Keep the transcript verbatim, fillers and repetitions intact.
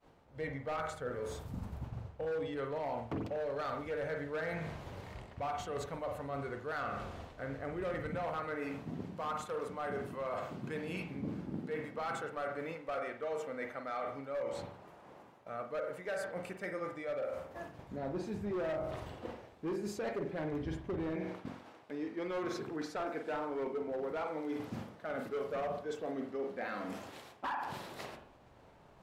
baby box turtles all year long, all around. We get a heavy rain, box turtles come up from under the ground. And, and we don't even know how many box turtles might have uh, been eaten. Baby box turtles might have been eaten by the adults when they come out, who knows. Uh, but if you guys want to take a look at the other. Now this is the, uh, this is the second pen we just put in. And you, you'll notice that we sunk it down a little bit more. Where that one we kind of built up, this one we built down.